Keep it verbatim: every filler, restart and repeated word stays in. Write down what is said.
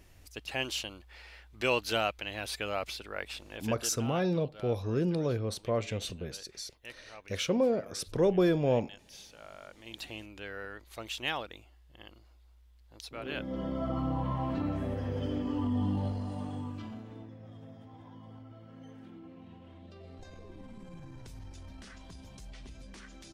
The tension builds up and it has to go the opposite direction. Максимально поглинула його справжню особистість. Якщо ми спробуємо maintain their functionality, and that's about it.